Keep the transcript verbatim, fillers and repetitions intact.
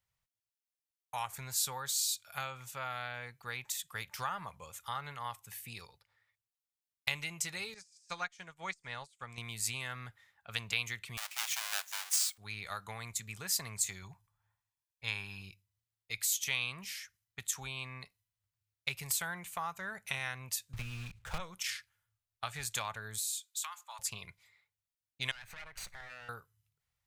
often the source of uh, great, great drama, both on and off the field. And in today's selection of voicemails from the Museum of Endangered Communication Methods, we are going to be listening to a exchange between a concerned father and the coach of his daughter's softball team. You know, athletics are